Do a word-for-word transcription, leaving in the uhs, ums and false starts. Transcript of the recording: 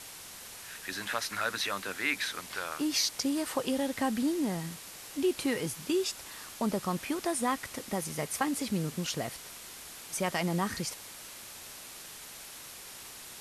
Wir sind fast ein halbes Jahr unterwegs und da... Äh ich stehe vor Ihrer Kabine. Die Tür ist dicht und der Computer sagt, dass sie seit zwanzig Minuten schläft. Sie hat eine Nachricht...